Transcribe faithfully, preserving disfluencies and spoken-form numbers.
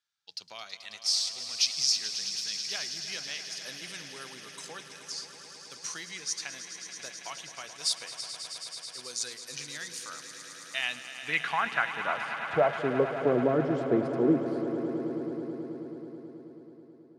to buy, and it's so much easier than you think. Yeah, you'd be amazed. And even where we record this, the previous tenant that occupied this space, it was an engineering firm, and they contacted us to actually look for a larger space to lease.